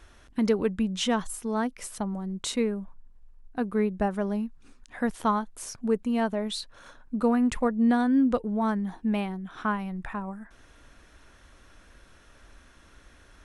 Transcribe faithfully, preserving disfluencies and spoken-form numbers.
And it would be just like someone, too, agreed Beverly, her thoughts, with the others, going toward none but one man high in power.